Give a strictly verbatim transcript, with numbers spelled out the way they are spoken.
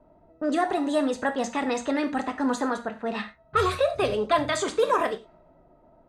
Yo aprendí en mis propias carnes que no importa cómo somos por fuera. A la gente le encanta su estilo radical.